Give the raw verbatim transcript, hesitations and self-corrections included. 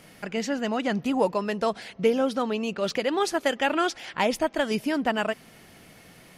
Marqueses de Moy, antiguo convento de los dominicos. Queremos acercarnos a esta tradición tan arraigada